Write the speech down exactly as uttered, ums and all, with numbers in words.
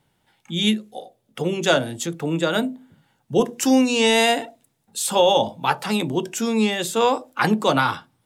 이 동자는 즉 동자는 모퉁이에서 마탕이 모퉁이에서 앉거나